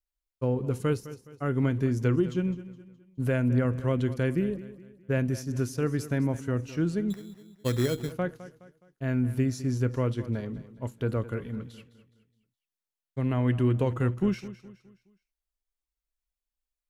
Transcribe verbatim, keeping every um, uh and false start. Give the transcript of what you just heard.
So the first argument is the region, then your project I D, then this is the service name of your choosing for the artifact, and this is the project name of the Docker image. So now we do a Docker push,